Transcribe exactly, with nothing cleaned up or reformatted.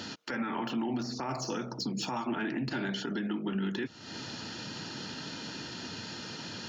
Wenn ein autonomes Fahrzeug zum Fahren eine Internetverbindung benötigt,